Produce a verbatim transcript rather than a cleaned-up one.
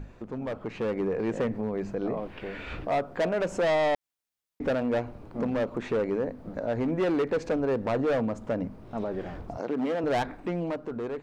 ತುಂಬಾ ಖುಷಿಯಾಗಿದೆ recent movies ಅಲ್ಲಿ. ಕನ್ನಡ ತರಂಗ ತುಂಬಾ ಖುಷಿಯಾಗಿದೆ. ಹಿಂದಿಯಲ್ಲಿ ಲೇಟೆಸ್ಟ್ ಅಂದ್ರೆ ಬಾಜಿರಾವ್ ಮಸ್ತಾನಿ. ಅದ್ರ ಮೇನ್ ಅಂದ್ರೆ ಆಕ್ಟಿಂಗ್ ಮತ್ತು ಡೈರೆಕ್ಷನ್